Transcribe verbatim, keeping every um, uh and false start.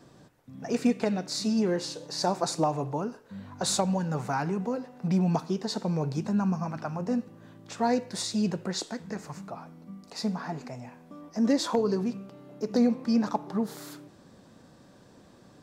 If you cannot see yourself as lovable, as someone na valuable, hindi mo makita sa pamamagitan ng mga mata mo, then try to see the perspective of God. Kasi mahal ka niya. And this Holy Week, ito yung pinaka-proof